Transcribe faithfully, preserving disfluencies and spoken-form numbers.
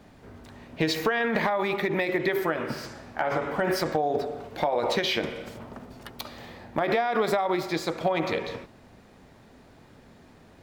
His friend, how he could make a difference as a principled politician. My dad was always disappointed